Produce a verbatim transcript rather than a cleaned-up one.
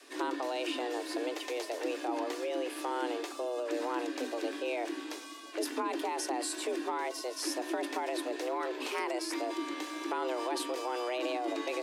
compilation of some interviews that we thought were really fun and cool that we wanted people to hear. This podcast has two parts. It's the first part is with Norm Pattis, the founder of Westwood One Radio, the biggest